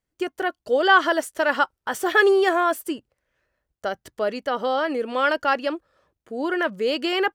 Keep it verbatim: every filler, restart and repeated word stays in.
इत्यत्र कोलाहलस्तरः असहनीयः अस्ति, तत्परितः निर्माणकार्यं पूर्णवेगेन